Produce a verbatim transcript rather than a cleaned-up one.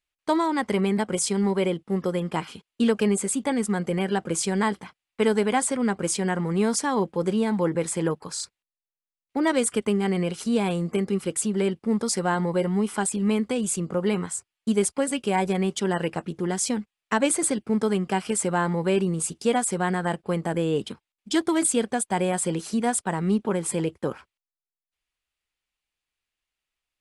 Toma una tremenda presión mover el punto de encaje, y lo que necesitan es mantener la presión alta, pero deberá ser una presión armoniosa o podrían volverse locos. Una vez que tengan energía e intento inflexible, el punto se va a mover muy fácilmente y sin problemas, y después de que hayan hecho la recapitulación, a veces el punto de encaje se va a mover y ni siquiera se van a dar cuenta de ello. Yo tuve ciertas tareas elegidas para mí por el selector.